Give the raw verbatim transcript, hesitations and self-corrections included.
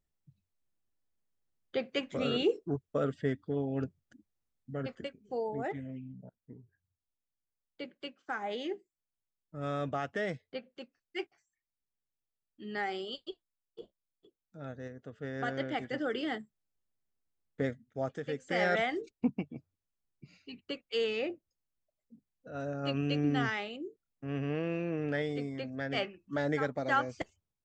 टिक tick three, ऊपर ऊपर फेंको उड़ टिक बढ़ते टिक फोर, नीचे नहीं आती। टिक टिक फाइव, अ, बातें। टिक टिक सिक्स। नहीं, अरे तो बातें फिर फेंकते थोड़ी है। फेंक बातें टिक फेंकते हैं यार। सेवन, टिक टिक एट, टिक टिक अम्म, नाइन, हम्म, टिक नहीं टिक मैं नहीं टेन। मैं नहीं कर स्टॉप पा रहा स्टॉप। गैस।